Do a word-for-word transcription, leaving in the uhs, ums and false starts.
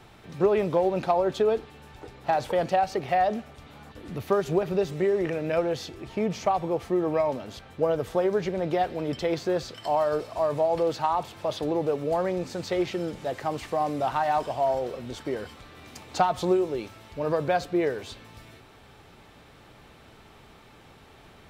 Brilliant golden color to it. Has fantastic head. The first whiff of this beer, you're going to notice huge tropical fruit aromas. One of the flavors you're going to get when you taste this are, are of all those hops, plus a little bit warming sensation that comes from the high alcohol of this beer. Topsalutely, one of our best beers.